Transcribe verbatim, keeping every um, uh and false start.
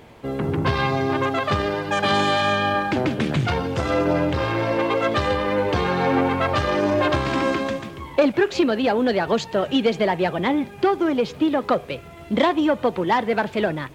El próximo día uno de agosto y desde la Diagonal, todo el estilo COPE, Radio Popular de Barcelona.